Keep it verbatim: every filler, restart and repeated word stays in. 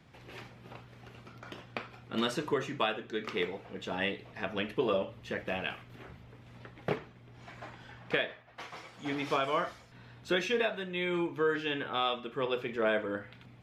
Unless, of course, you buy the good cable, which I have linked below. Check that out. Okay, U V five R. So I should have the new version of the Prolific driver